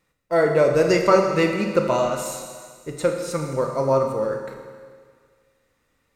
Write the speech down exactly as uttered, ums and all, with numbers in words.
All right, no. Then they find they beat the boss. It took some work, a lot of work.